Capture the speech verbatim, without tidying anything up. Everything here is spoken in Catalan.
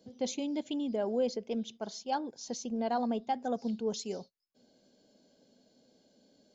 puntuació indefinida o és a temps parcial, s'assignarà la meitat de la puntuació.